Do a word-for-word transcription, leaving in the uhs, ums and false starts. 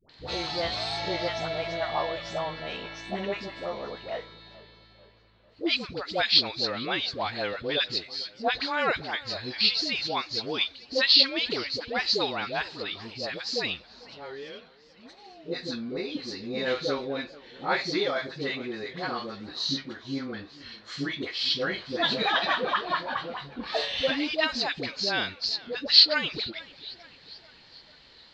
It just, it just makes me always so amazed, and it makes me feel really good. Even professionals are amazed by her abilities. Her chiropractor, who she sees once a week, says Shamika is the best all-round athlete he's ever seen. It's amazing, you know, so when I see you, I have to take into account of the superhuman, freakish strength that you have. But he does have concerns that the strain could be